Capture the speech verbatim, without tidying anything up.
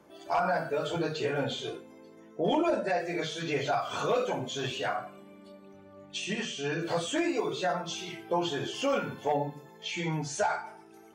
阿难得出的结论是，无论在这个世界上何种之香，其实它虽有香气，都是顺风熏散。